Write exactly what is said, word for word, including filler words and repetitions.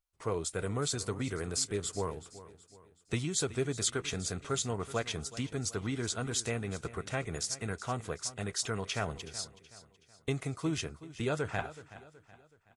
Prose that immerses the reader in the Spiv's world. The use of vivid descriptions and personal reflections deepens the reader's understanding of the protagonist's inner conflicts and external challenges. In conclusion, The Other Half.